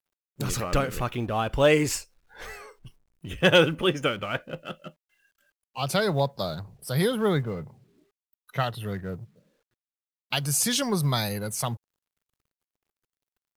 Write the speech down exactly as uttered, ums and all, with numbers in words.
I was like, don't movie. fucking die, please. Yeah, please don't die. I'll tell you what, though. So he was really good. The character's really good. A decision was made at some